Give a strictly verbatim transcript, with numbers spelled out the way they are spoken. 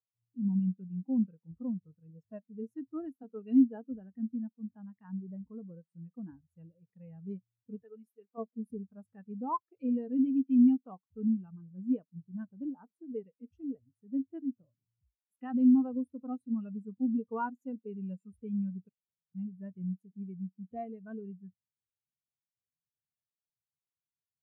Il momento di incontro e confronto tra gli esperti del settore è stato organizzato dalla cantina Fontana Candida in collaborazione con Arsial e Creave. Protagonisti del focus il Frascati Doc e il Re dei Vitigni Autoctoni, la Malvasia Puntinata del Lazio, vere eccellenze del territorio. Scade il nove agosto prossimo l'avviso pubblico Arsial per il sostegno di personalizzate iniziative di tutela e valorizzazione